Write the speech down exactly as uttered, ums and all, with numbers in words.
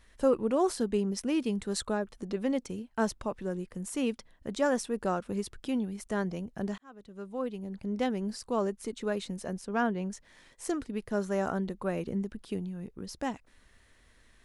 though it would also be misleading to ascribe to the divinity, as popularly conceived, a jealous regard for his pecuniary standing and a habit of avoiding and condemning squalid situations and surroundings, simply because they are under grade in the pecuniary respect.